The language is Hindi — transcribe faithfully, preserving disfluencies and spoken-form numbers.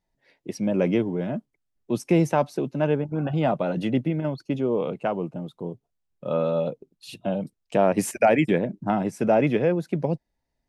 इसमें लगे हुए हैं, उसके हिसाब से उतना रेवेन्यू नहीं आ पा रहा। जीडीपी में उसकी जो क्या बोलते हैं उसको, आ, क्या हिस्सेदारी जो है, हाँ हिस्सेदारी जो है उसकी बहुत